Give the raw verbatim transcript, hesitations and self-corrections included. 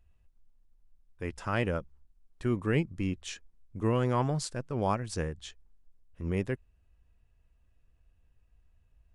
They tied up to a great beech growing almost at the water's edge and made their